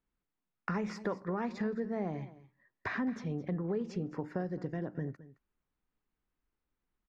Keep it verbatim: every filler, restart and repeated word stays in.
I stopped right over there, panting and waiting for further development.